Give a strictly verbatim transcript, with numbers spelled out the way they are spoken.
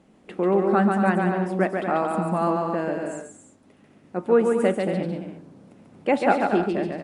to all kinds of animals, reptiles and wild birds. A voice said to him, "Get up, Peter,